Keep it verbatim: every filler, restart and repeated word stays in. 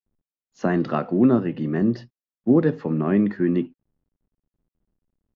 Sein Dragoner-Regiment wurde vom neuen König